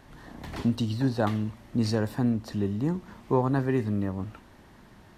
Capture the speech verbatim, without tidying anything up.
n tegduda n yizerfan n tlelli uɣen abrid-nniḍen.